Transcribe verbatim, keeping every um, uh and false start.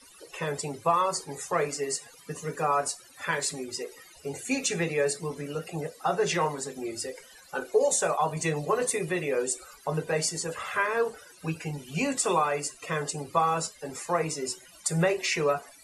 counting bars and phrases with regards house music. In future videos, we'll be looking at other genres of music, and also I'll be doing one or two videos on the basis of how we can utilize counting bars and phrases to make sure